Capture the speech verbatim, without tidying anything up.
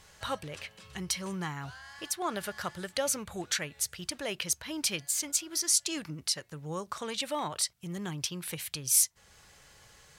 public until now. It's one of a couple of dozen portraits Peter Blake has painted since he was a student at the Royal College of Art in the nineteen fifties.